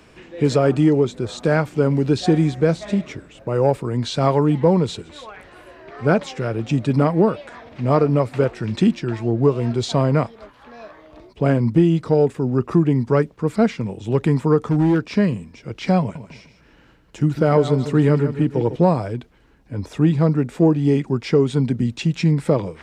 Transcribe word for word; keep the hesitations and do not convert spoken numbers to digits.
His idea was to staff them with the city's best teachers by offering salary bonuses. That strategy did not work. Not enough veteran teachers were willing to sign up. Plan B called for recruiting bright professionals looking for a career change, a challenge. two thousand three hundred people applied, and three hundred forty-eight were chosen to be teaching fellows.